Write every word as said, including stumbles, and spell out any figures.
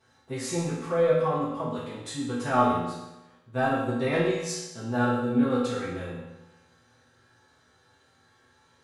They seem to prey upon the public in two battalions, that of the dandies and that of the military men.